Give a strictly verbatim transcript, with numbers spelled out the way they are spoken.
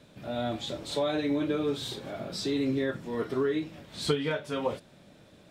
Um, sliding windows, uh, seating here for three. So you got uh, what?